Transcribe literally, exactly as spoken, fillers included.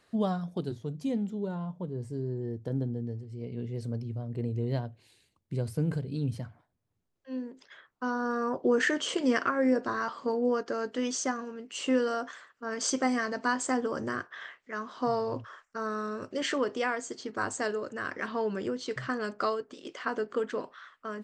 路啊，或者说建筑啊，或者是等等等等这些，有些什么地方给你留下比较深刻的印象吗？嗯，呃，我是去年二月吧，和我的对象我们去了呃西班牙的巴塞罗那，然后嗯、呃那是我第二次去巴塞罗那，然后我们又去看了高迪他的各种。